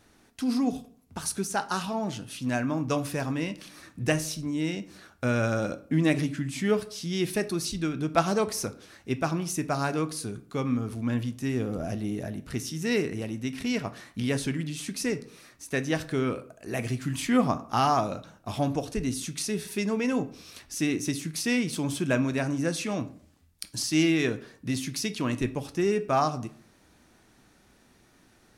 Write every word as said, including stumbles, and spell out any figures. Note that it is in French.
toujours parce que ça arrange finalement d'enfermer, d'assigner euh, une agriculture qui est faite aussi de, de paradoxes. Et parmi ces paradoxes, comme vous m'invitez à les, à les préciser et à les décrire, il y a celui du succès. C'est-à-dire que l'agriculture a remporté des succès phénoménaux. Ces, ces succès, ils sont ceux de la modernisation. C'est des succès qui ont été portés par des